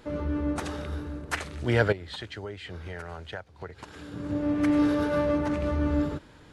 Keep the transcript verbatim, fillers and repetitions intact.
We have a situation here on Chappaquiddick.